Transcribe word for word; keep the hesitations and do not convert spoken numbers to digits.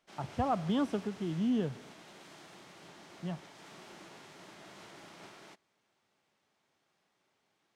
aquela bênção que eu queria, minha